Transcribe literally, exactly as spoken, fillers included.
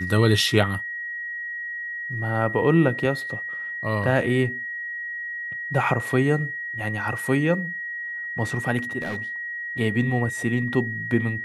الدول الشيعة. ما بقول لك يا اسطى، اه. ده ايه؟ ده حرفيا، يعني حرفيا مصروف عليه كتير قوي. جايبين ممثلين توب من